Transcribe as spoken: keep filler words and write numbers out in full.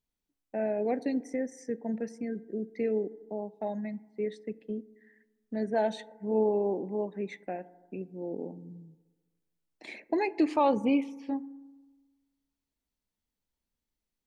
Ah, agora estou indecisa se compro assim o, o teu ou realmente este aqui, mas acho que vou, vou arriscar e vou. Como é que tu fazes isso?